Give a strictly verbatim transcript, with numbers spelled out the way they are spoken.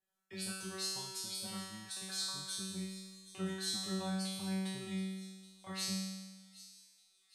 is that the responses that are used exclusively during supervised fine-tuning are simple.